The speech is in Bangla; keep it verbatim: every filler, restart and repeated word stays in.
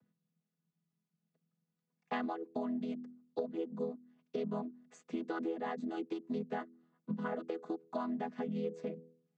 এমন পণ্ডিত, অভিজ্ঞ এবং স্থিতধীর রাজনৈতিক নেতা ভারতে খুব কম দেখা গিয়েছে।